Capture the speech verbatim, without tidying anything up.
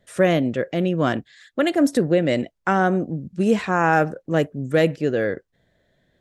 friend or anyone. When it comes to women, um, we have like regular